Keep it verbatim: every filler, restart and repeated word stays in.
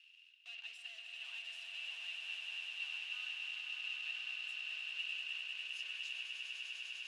But I said, you know, I just feel like, you know, I'm not, you know, I haven't done this carefully, you know, research